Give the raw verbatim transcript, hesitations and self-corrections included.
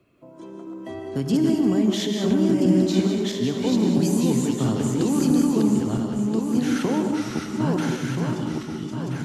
Тоді найменше шануючи, якому усі звали дурником, пішов шукати.